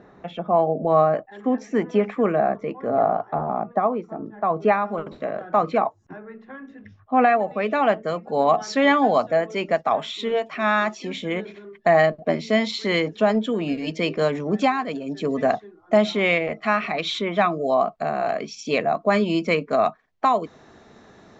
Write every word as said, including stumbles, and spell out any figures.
的时候，我初次接触了这个呃 Taoism 道家或者道教。后来我回到了德国，虽然我的这个导师他其实呃本身是专注于这个儒家的研究的，但是他还是让我呃写了关于这个道